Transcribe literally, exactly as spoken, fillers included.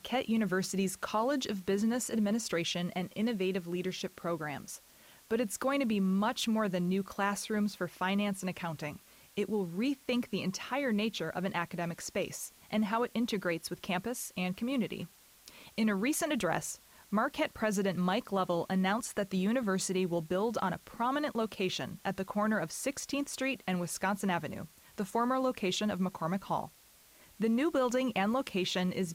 Marquette University's College of Business Administration and Innovative Leadership programs. But it's going to be much more than new classrooms for finance and accounting. It will rethink the entire nature of an academic space and how it integrates with campus and community. In a recent address, Marquette President Mike Lovell announced that the university will build on a prominent location at the corner of sixteenth Street and Wisconsin Avenue, the former location of McCormick Hall. The new building and location is